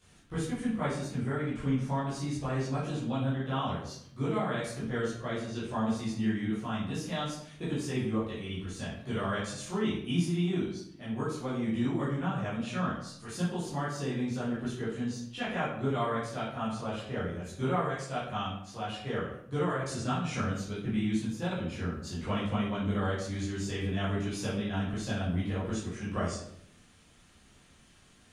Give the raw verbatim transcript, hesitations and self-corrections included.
Prescription prices can vary between pharmacies by as much as one hundred dollars. GoodRx compares prices at pharmacies near you to find discounts that could save you up to eighty percent. GoodRx is free, easy to use, and works whether you do or do not have insurance. For simple, smart savings on your prescriptions, check out goodrx dot com slash carry. That's goodrx dot com slash carry. GoodRx is not insurance, but can be used instead of insurance. In twenty twenty-one, GoodRx users saved an average of seventy-nine percent on retail prescription pricing.